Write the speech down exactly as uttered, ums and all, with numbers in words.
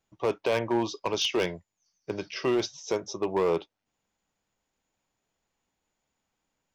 bird dangles on a string, in the truest sense of the word.